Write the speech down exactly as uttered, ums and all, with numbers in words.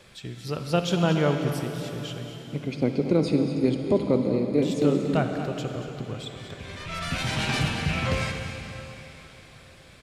Czyli w, za, w zaczynaniu audycji dzisiejszej. Jakoś tak, to teraz się, wiesz, podkład daje. Wiesz, to, tak, to trzeba, to właśnie. Tak.